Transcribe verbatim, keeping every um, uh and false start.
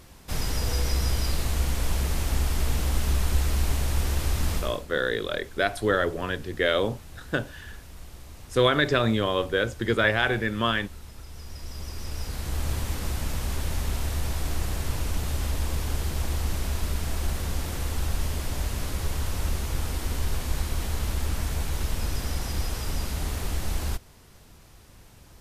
Felt very like, that's where I wanted to go. So why am I telling you all of this? Because I had it in mind.